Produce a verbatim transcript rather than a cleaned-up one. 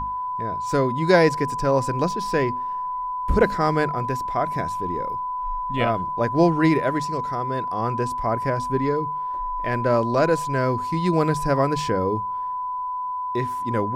Yeah. So you guys get to tell us, and let's just say, put a comment on this podcast video. Yeah. Um, like we'll read every single comment on this podcast video, and uh, let us know who you want us to have on the show. If you know